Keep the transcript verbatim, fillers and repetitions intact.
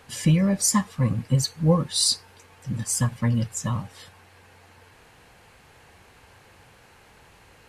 Fear of suffering is worse than the suffering itself.